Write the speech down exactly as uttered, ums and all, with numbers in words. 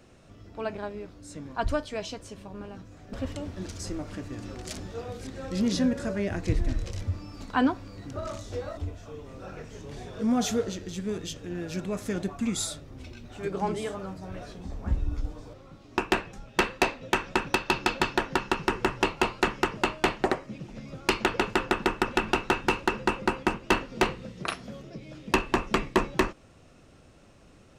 Pour la gravure. C'est moi. Ah, toi, tu achètes ces formats-là. Préférée? C'est ma préférée. Je n'ai jamais travaillé à quelqu'un. Ah non? Moi, je veux, je, je, veux, je, je dois faire de plus. Tu veux grandir dans ton métier. Ouais.